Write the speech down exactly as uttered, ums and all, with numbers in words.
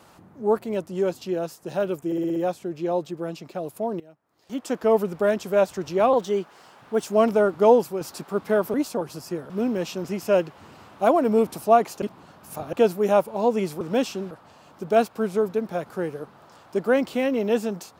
working at the U S G S, the head of the astrogeology branch in California. He took over the branch of astrogeology, which one of their goals was to prepare for resources here. Moon missions, he said, I want to move to Flagstaff because we have all these missions, the best preserved impact crater. The Grand Canyon isn't